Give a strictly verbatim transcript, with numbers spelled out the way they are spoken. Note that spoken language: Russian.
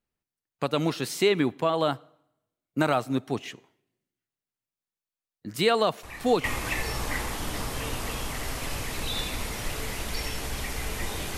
потому что семя упало на разную почву. Дело в почве.